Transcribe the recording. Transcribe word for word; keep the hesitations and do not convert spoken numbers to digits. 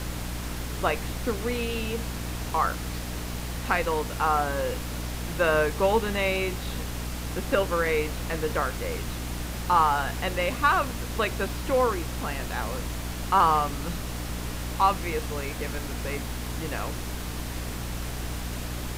like three arcs titled uh, the Golden Age, the Silver Age, and the Dark Age. Uh, and they have, like, the stories planned out. Um, obviously, given that they, you know,